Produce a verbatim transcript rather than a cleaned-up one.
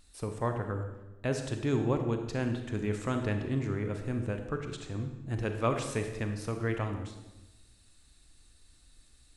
so far to her, as to do what would tend to the affront and injury of him that purchased him, and had vouchsafed him so great honours.